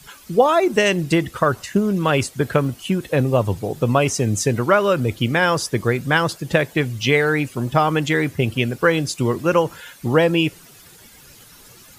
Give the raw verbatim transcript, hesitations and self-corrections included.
Why then did cartoon mice become cute and lovable? The mice in Cinderella, Mickey Mouse, The Great Mouse Detective, Jerry from Tom and Jerry, Pinky and the Brain, Stuart Little, Remy